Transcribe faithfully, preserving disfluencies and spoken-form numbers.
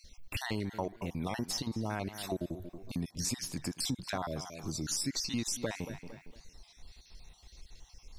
came out in nineteen ninety-four and existed to two thousand. It was a six-year span.